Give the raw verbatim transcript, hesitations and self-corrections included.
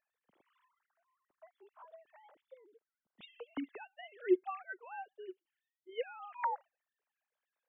The other question. He's got the Harry Potter glasses. Yo!